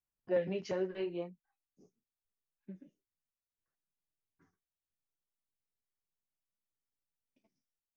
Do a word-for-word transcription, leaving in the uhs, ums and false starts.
गर्मी चल रही है।